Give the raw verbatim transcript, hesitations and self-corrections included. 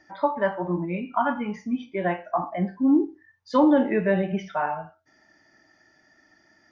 Top-Level-Domain, allerdings nicht direkt am Endkunden, sondern über Registrare.